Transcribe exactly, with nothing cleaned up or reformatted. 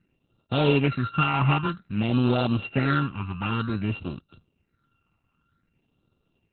Hey, this is Ty Hubbard. Mamie Robbins Stern is available this week.